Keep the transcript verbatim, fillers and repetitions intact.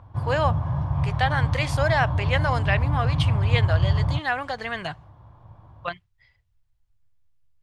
juego que tardan tres horas peleando contra el mismo bicho y muriendo. Le, le tiene una bronca tremenda.